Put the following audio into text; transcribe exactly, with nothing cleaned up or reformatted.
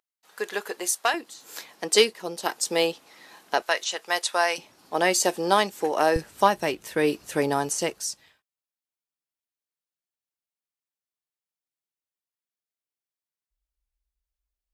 good look at this boat. And do contact me at Boatshed Medway on oh seven nine four oh, five eight three, three nine six.